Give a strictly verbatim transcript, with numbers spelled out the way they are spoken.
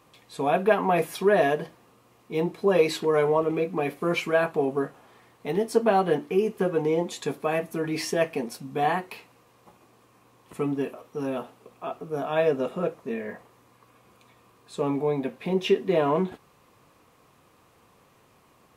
So I've got my thread in place where I want to make my first wrap over, and it's about an eighth of an inch to five thirty-seconds back from the, the, uh, the eye of the hook there. So I'm going to pinch it down.